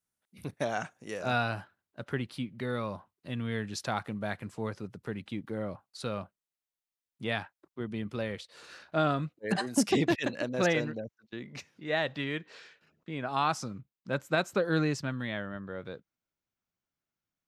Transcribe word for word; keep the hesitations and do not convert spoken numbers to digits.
Yeah, yeah. uh, a pretty cute girl, and we were just talking back and forth with the pretty cute girl. So, yeah, we're being players. Um, Playing RuneScape and playing MSN messaging. yeah, dude, being awesome. That's that's the earliest memory I remember of it.